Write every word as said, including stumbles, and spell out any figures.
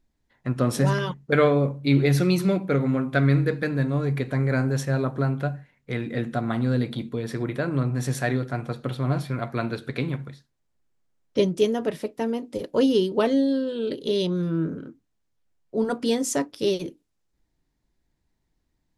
Entonces, Wow. pero, y eso mismo, pero como también depende, ¿no? De qué tan grande sea la planta, el, el tamaño del equipo de seguridad. No es necesario tantas personas si una planta es pequeña, pues. Te entiendo perfectamente. Oye, igual em, uno piensa que